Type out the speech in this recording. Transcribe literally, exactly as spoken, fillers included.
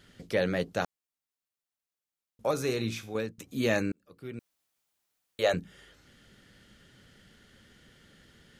kell megy. Tehát azért is volt ilyen a környezet, ilyen